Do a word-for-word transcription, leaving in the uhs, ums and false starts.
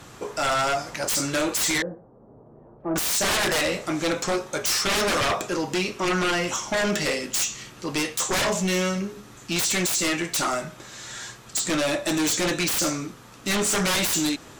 uh, got some notes here. On Saturday, I'm going to put a trailer up. It'll be on my homepage. It'll be at twelve noon Eastern Standard Time. It's gonna, and there's going to be some information that